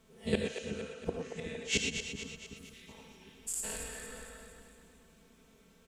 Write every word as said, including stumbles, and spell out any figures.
jeszcze po śmierci.